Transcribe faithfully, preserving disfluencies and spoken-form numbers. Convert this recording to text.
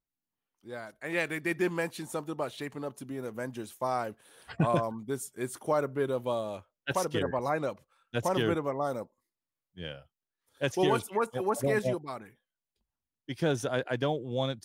Yeah, and yeah, they, they did mention something about shaping up to be an Avengers five. Um, this it's quite a bit of a That's quite a scary. bit of a lineup. That's quite scary. a bit of a lineup. Yeah. That's well, what's what's what scares you about it? Because I, I don't want it